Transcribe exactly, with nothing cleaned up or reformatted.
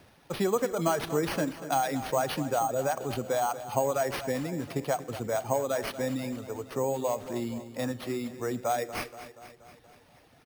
If you look at the most recent uh, inflation data, that was about holiday spending. The tick-up was about holiday spending, the withdrawal of the energy rebates,